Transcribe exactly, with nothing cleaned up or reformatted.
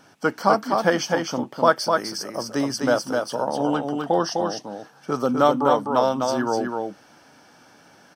The computational complexities of these methods are only proportional to the number of non-zero